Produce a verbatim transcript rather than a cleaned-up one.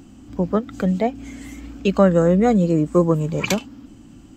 부분? 근데 이걸 열면 이게 윗부분이 되죠?